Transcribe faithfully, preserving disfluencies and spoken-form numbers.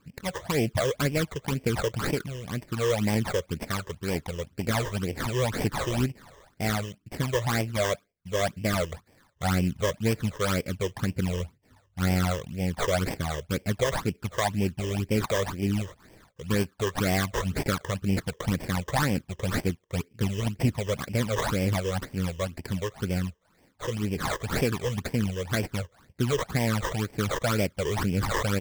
That's great. I, I like to think there's a certain entrepreneurial mindset that's hard to break, and the, the guys when they will succeed and tend to have that, that bug, um, that making for a, a big company uh, won't satisfy. But I guess the, the problem would be those guys leave their, their jobs and start companies that can't sound client because they, they, they need people that don't necessarily have the entrepreneurial bug to come work for them. Somebody that's sort of in between with high school. They just kind of work for a startup that isn't necessarily